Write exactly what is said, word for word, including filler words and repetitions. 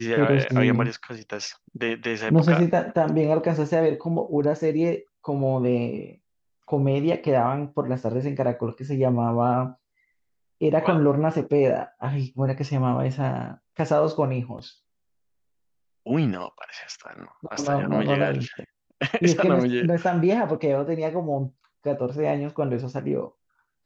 Sí, Pero ha- había sí, varias cositas de, de esa no sé si época. ta- también alcanzaste a ver como una serie como de comedia que daban por las tardes en Caracol que se llamaba, era con ¿Cuál? Lorna Cepeda. Ay, ¿cómo era que se llamaba esa? Casados con hijos. Uy, no, parece hasta, no, No, hasta no, allá no no, me no la llega el... viste. Y es Esa que no no es, me llega. no es tan vieja porque yo tenía como catorce años cuando eso salió.